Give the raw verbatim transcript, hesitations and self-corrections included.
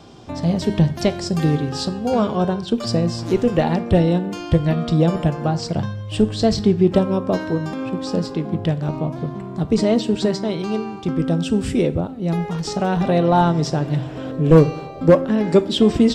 Saya sudah cek sendiri, semua orang sukses itu tidak ada yang dengan diam dan pasrah. Sukses di bidang apapun, sukses di bidang apapun. Tapi saya suksesnya ingin di bidang sufi ya Pak, yang pasrah, rela misalnya. Loh, mbok anggap sufi